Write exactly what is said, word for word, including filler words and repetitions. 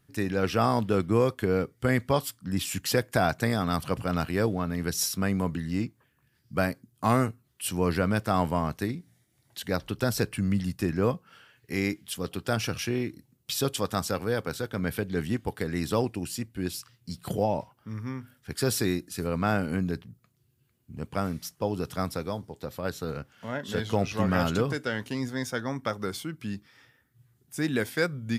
T'es le genre de gars que, peu importe les succès que tu as atteints en entrepreneuriat ou en investissement immobilier, ben un, tu vas jamais t'en vanter. Tu gardes tout le temps cette humilité-là et tu vas tout le temps chercher... Puis ça, tu vas t'en servir après ça comme effet de levier pour que les autres aussi puissent y croire. Mm-hmm. Fait que ça, c'est, c'est vraiment une de... de prendre une petite pause de trente secondes pour te faire ce, ouais, ce compliment-là. Je vais rajouter peut-être un quinze à vingt secondes par-dessus, puis... Tu sais, le fait